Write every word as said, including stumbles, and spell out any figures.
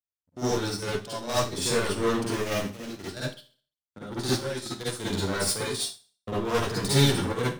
board is that our market share has grown to around twenty percent, uh, which is very significant in that space. Uh, we want to continue to grow it.